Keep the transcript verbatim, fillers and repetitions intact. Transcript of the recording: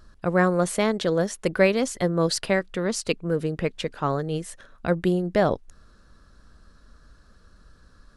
Around Los Angeles, the greatest and most characteristic moving picture colonies are being built.